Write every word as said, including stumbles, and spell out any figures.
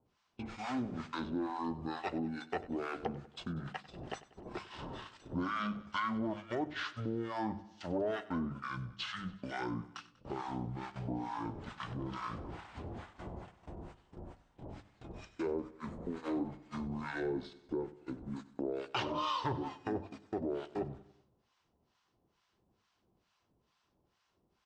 The truth is learned that was rabbit teeth. They, they were much more throbbing and teeth-like, I remember at the beginning. That before you realized that could be a problem.